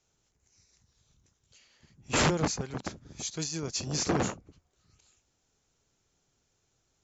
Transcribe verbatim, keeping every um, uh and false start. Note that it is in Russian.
еще раз салют что сделать я не слышу